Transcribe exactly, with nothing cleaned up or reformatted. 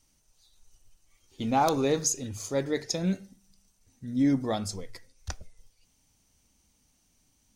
He now lives in Fredericton, New Brunswick.